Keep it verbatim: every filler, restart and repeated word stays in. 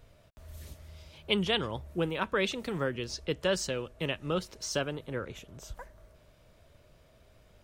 In general, when the operation converges, it does so in at most seven iterations.